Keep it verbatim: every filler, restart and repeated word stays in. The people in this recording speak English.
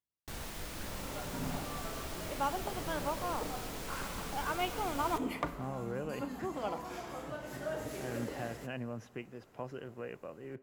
Oh, really? And uh, can anyone speak this positively about you?